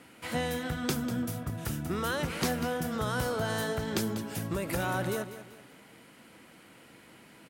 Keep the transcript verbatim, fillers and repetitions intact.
My heaven, my land, my guardian.